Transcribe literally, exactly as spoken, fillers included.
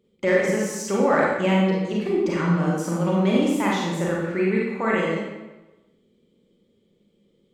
There is a store, and you can download some little mini sessions that are pre recorded